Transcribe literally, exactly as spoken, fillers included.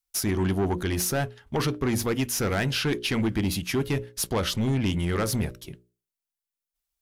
Акселерация рулевого колеса может производиться раньше, чем вы пересечете сплошную линию разметки.